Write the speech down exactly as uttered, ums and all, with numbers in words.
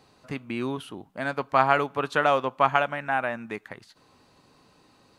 થી બીવું શું? એને તો પહાડ ઉપર ચડાવો તો પહાડમાં નારાયણ દેખાય છે.